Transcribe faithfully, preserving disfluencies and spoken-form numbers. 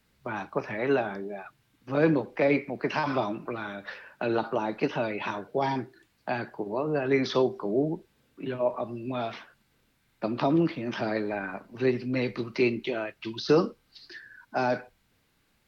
và có thể là với một cái một cái tham vọng là lặp lại cái thời hào quang à, của Liên Xô cũ do ông à, tổng thống hiện thời là Vladimir Putin chủ xướng. À,